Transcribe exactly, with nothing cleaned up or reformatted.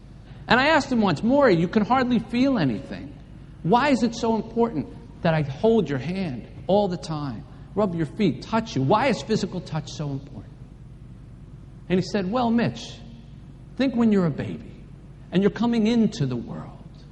And I asked him once, Maury, you can hardly feel anything. Why is it so important that I hold your hand all the time, rub your feet, touch you? Why is physical touch so important? And he said, well, Mitch, think when you're a baby and you're coming into the world.